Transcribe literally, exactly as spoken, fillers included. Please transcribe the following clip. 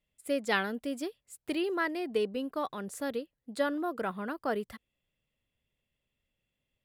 ସେ ଜାଣନ୍ତି ଯେ ସ୍ତ୍ରୀମାନେ ଦେବୀଙ୍କ ଅଂଶରେ ଜନ୍ମଗ୍ରହଣ କରିଥା